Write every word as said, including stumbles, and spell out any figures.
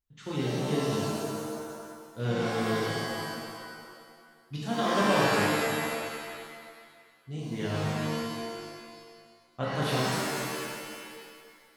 Çoğu yerini gezdim. Eee bir tane araba vardı. Neydi ya? Hatta şans